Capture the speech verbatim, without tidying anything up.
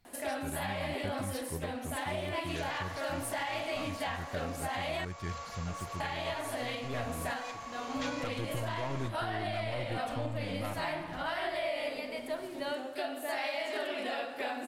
Comme ça, elle est danseuse comme ça, il y en a qui tapent comme ça, et des guitares comme ça, et un soleil comme ça. Dans mon pays d'Espagne, olé, dans mon pays d'Espagne, olé, il y a des torridos comme ça, il y a des torridos comme ça.